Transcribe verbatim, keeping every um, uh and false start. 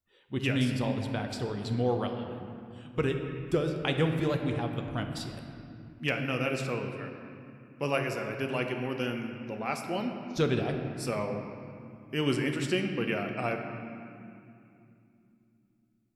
which yes. means all this backstory is more relevant. But it does. I don't feel like we have the premise yet. Yeah, no, that is totally fair. But like I said, I did like it more than the last one. So did I. So it was interesting, but yeah, I